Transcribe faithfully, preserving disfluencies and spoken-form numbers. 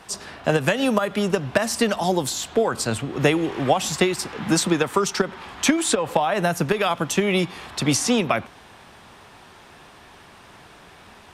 And the venue might be the best in all of sports, as they Washington State, this will be their first trip to SoFi, and that's a big opportunity to be seen by